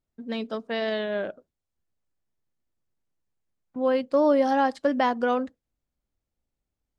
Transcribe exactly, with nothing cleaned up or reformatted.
नहीं तो फिर वही तो यार, आजकल बैकग्राउंड